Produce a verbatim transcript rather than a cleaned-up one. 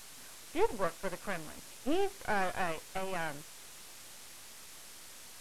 did work for the Kremlin. He's uh, a, a um,